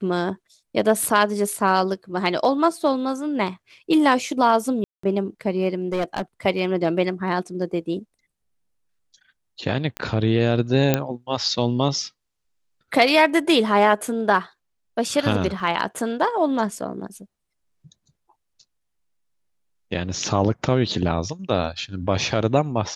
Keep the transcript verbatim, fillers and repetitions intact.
mı? Ya da sadece sağlık mı? Hani olmazsa olmazın ne? İlla şu lazım ya benim kariyerimde ya da kariyerimde diyorum benim hayatımda dediğin. Yani kariyerde olmazsa olmaz. Kariyerde değil hayatında. Başarılı bir Ha, hayatında olmazsa olmazı. yani sağlık tabii ki lazım da şimdi başarıdan